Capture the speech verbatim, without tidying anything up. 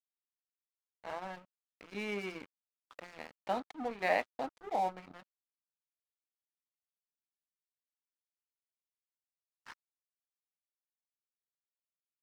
Ah, e é, tanto mulher quanto homem, né?